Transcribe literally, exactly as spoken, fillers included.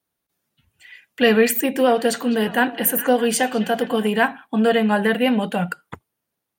Plebiszitu hauteskundeetan ezezko gisa kontatuko dira ondorengo alderdien botoak.